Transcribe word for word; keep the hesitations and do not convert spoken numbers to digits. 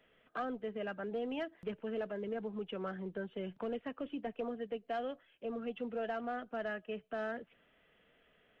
antes de la pandemia, después de la pandemia pues mucho más. Entonces, con esas cositas que hemos detectado, hemos hecho un programa para que esta